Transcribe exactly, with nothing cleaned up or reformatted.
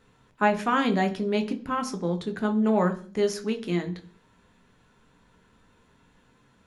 I find I can make it possible to come north this weekend.